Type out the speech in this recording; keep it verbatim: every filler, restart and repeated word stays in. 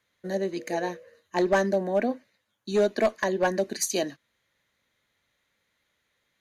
Una dedicada al bando moro y otro al bando cristiano.